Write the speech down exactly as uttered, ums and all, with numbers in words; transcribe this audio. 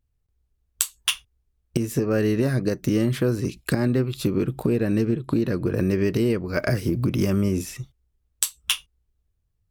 Eiziba riri ahagati y'enshozi kandi ebicu birikwera n'ebirikwiragura nibireebwa ahaiguru y'amaizi.